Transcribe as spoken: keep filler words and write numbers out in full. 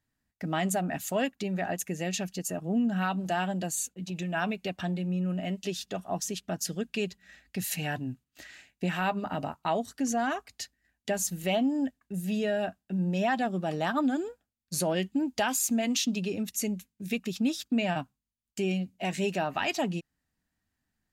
gemeinsamen Erfolg, den wir als Gesellschaft jetzt errungen haben, darin, dass die Dynamik der Pandemie nun endlich doch auch sichtbar zurückgeht, gefährden. Wir haben aber auch gesagt, dass wenn wir mehr darüber lernen sollten, dass Menschen, die geimpft sind, wirklich nicht mehr den Erreger weitergeben,